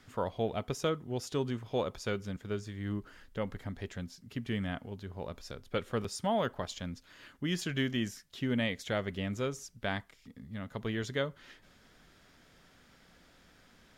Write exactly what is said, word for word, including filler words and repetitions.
for a whole episode. We'll still do whole episodes, and for those of you who don't become patrons, keep doing that. We'll do whole episodes. But for the smaller questions, we used to do these Q and A extravaganzas back, you know, a couple of years ago.